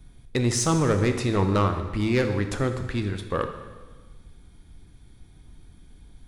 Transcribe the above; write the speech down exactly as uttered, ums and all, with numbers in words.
In the summer of eighteen oh nine, Pierre returned to Petersburg.